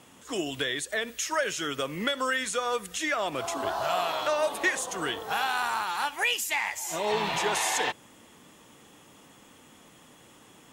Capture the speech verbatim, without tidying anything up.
school days and treasure the memories of geometry, uh, of history, uh, of recess. Oh, just say